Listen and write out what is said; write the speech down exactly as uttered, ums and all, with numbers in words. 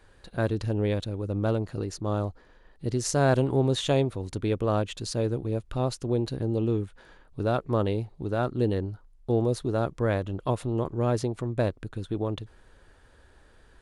added Henrietta with a melancholy smile. "It is sad and almost shameful to be obliged to say that we have passed the winter in the Louvre, without money, without linen, almost without bread, and often not rising from bed because we wanted